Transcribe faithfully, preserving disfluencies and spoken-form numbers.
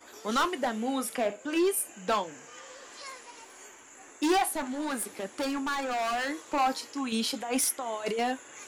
O nome da música é Please Don't. E essa música tem o maior plot twist da história